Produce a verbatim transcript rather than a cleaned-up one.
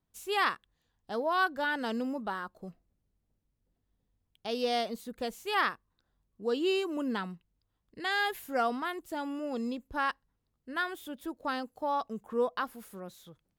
Si a ɛwɔ Ghana no mu baako. Ɛyɛ nsu kɛse a wɔyi mu nam na fira ɔmantam mu nnipa nam so tu kwan kɔ nkuro afoforɔ so.